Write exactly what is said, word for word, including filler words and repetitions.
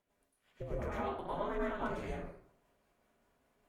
You will dwell only when unto him.